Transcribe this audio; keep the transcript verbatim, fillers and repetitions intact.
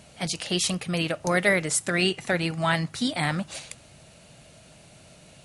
Education Committee to order. It is three thirty-one p m